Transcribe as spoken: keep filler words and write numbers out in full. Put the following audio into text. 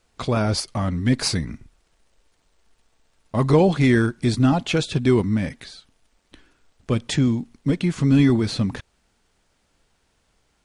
class on mixing. Our goal here is not just to do a mix, but to make you familiar with some